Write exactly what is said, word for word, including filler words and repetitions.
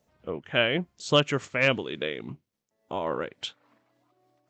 Okay. Select your family name. All right.